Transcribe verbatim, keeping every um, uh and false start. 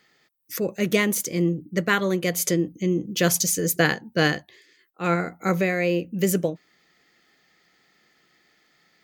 for against in the battle against in, injustices that that are are very visible.